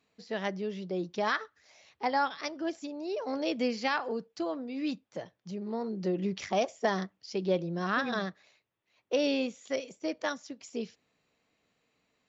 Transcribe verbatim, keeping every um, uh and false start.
sur Radio Judaïka. Alors, Anne Goscinny, on est déjà au tome huit du Monde de Lucrèce chez Gallimard. Oui. Et c'est, c'est un succès